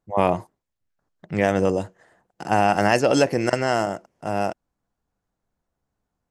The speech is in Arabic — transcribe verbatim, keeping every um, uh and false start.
واو، جامد والله. آه انا عايز اقول لك ان انا